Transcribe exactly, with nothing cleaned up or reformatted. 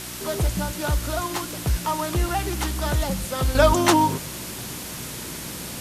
Go take off your clothes, and when you're ready to collect some load.